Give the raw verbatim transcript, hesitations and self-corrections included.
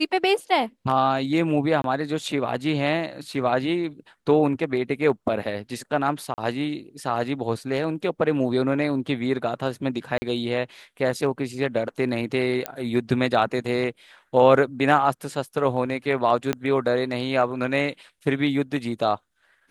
पे बेस्ड है? हाँ, ये मूवी हमारे जो शिवाजी हैं, शिवाजी तो उनके बेटे के ऊपर है, जिसका नाम शाहजी शाहजी भोसले है, उनके ऊपर ये मूवी उन्होंने उनकी वीर गाथा इसमें दिखाई गई है। कैसे वो किसी से डरते नहीं थे, युद्ध में जाते थे, और बिना अस्त्र शस्त्र होने के बावजूद भी वो डरे नहीं, अब उन्होंने फिर भी युद्ध जीता।